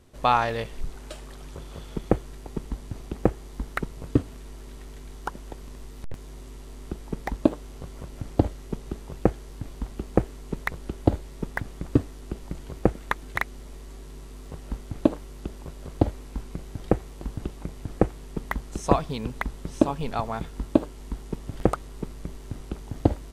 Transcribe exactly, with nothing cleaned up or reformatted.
ปลายเลยเซาะหินเซาะหินออกมา